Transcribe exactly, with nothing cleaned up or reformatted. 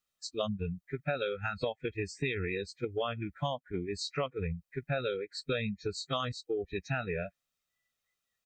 London, Capello has offered his theory as to why Lukaku is struggling. Capello explained to Sky Sport Italia,